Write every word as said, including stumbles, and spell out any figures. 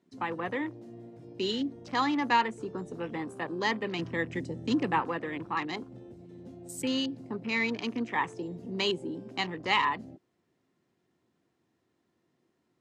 by weather. B, telling about a sequence of events that led the main character to think about weather and climate. C, comparing and contrasting Maisie and her dad.